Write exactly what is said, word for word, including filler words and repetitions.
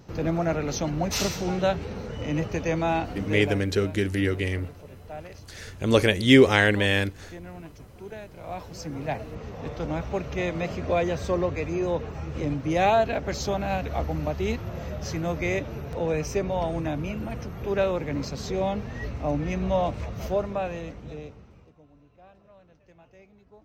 Tenemos una relación muy profunda en este tema. We've made them into a good video game. I'm looking at you, Iron Man. Tienen una estructura de trabajo similar. Esto no es porque México haya solo querido enviar a personas a combatir, sino que obedecemos a una misma estructura de organización, a una misma forma de, de, de comunicarnos en el tema técnico.